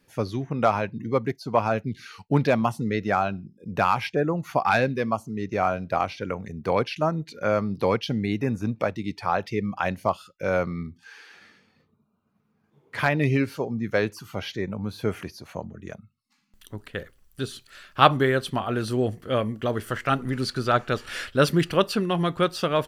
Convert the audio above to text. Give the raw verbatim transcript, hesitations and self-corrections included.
versuchen, da halt einen Überblick zu behalten und der massenmedialen Darstellung, vor allem der massenmedialen Darstellung in Deutschland. Ähm, deutsche Medien sind bei Digitalthemen einfach ähm, keine Hilfe, um die Welt zu verstehen, um es höflich zu formulieren. Okay. Das haben wir jetzt mal alle so, ähm, glaube ich, verstanden, wie du es gesagt hast. Lass mich trotzdem noch mal kurz darauf